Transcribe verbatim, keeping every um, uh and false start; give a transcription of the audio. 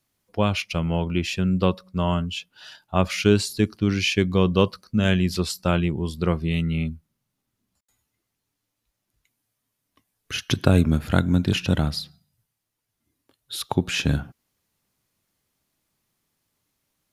płaszcza mogli się dotknąć, a wszyscy, którzy się go dotknęli, zostali uzdrowieni. Przeczytajmy fragment jeszcze raz. Skup się.